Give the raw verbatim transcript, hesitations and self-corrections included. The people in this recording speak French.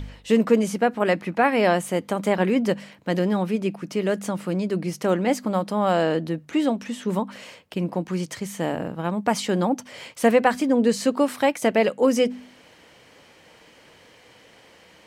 Je ne connaissais pas pour la plupart et euh, cet interlude m'a donné envie d'écouter l'Ode symphonie d'Augusta Holmès qu'on entend euh, de plus en plus souvent, qui est une compositrice euh, vraiment passionnante. Ça fait partie donc de ce coffret qui s'appelle Oser.